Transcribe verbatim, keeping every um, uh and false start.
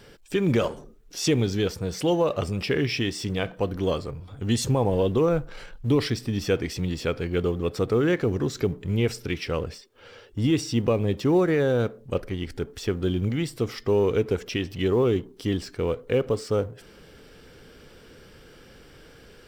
Фингал. Всем известное слово, означающее синяк под глазом. Весьма молодое, до шестидесятых-семидесятых годов двадцатого века в русском не встречалось. Есть ебаная теория от каких-то псевдолингвистов, что это в честь героя кельтского эпоса